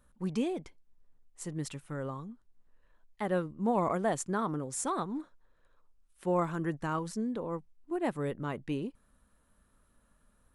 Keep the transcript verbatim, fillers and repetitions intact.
"We did," said Mister Furlong, "at a more or less nominal sum. Four hundred thousand, or whatever it might be."